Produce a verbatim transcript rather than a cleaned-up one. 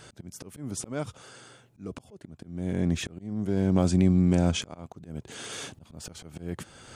אתם מצטרפים ושמח לא פחות אם אתם נשארים ומאזינים מהשעה הקודמת. אנחנו נעשה עכשיו